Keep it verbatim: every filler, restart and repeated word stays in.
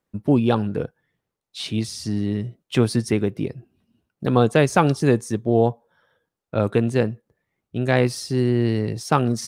不一样的，其实就是这个点。那么在上次的直播，呃，更正，应该是上一次